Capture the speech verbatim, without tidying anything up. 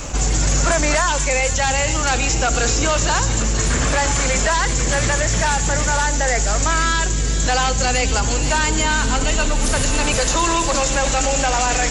Però mira, el que veig ara és una vista preciosa, tranquil·litat. La veritat és que per una banda veig el mar, de l'altra veig la muntanya, el noi del meu costat és una mica xulo, posa els peus damunt de la barra